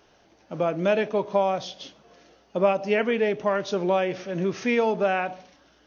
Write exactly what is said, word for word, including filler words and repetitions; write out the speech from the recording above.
about medical costs, about the everyday parts of life, and who feel that